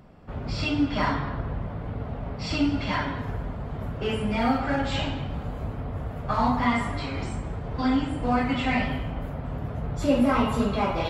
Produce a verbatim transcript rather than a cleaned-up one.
Xinpiang. Xinpiang is now approaching. All passengers, please board the train. 现在进站的